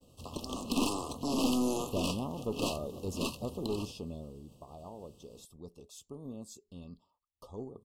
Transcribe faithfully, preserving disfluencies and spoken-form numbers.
Danielle Begard is an evolutionary biologist with experience in co